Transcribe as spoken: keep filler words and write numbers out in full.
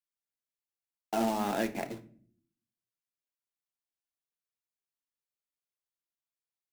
Ah, uh, okay.